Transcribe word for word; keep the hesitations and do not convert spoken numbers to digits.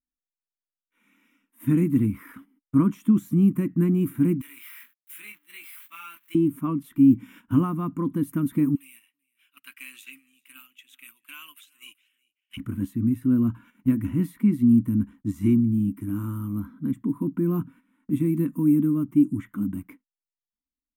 Fridrich. Proč tu s ní teď není Fridrich? Fridrich pátý Falcký, hlava protestantské unie a také zimní král Českého království. Nejprve si myslela, jak hezky zní ten zimní král, než pochopila, že jde o jedovatý ušklebek.